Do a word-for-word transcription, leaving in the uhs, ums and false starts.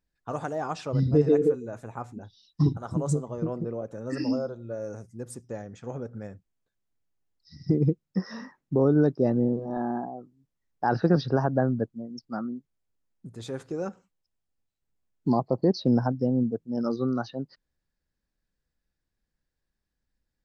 هروح الاقي عشرة باتمان هناك في ال- في الحفله. انا خلاص انا غيران دلوقتي، انا لازم اغير ال- اللبس بتاعي، مش هروح باتمان. بقول لك يعني آه، على فكرة مش هتلاقي حد عامل باتمان، اسمع مني. انت شايف كده؟ ما اعتقدش ان حد يعمل باتمان، اظن عشان